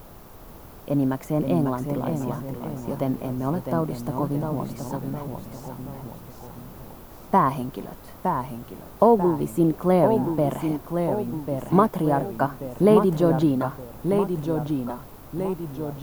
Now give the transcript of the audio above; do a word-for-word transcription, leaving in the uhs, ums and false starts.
Enimmäkseen englantilaisia, joten emme ole taudista kovin huolissamme. Päähenkilöt. Päähenkilöt. Ogilvy Sinclairin perhe. Matriarkka Lady Georgina. Lady Georgina. Lady Georgina.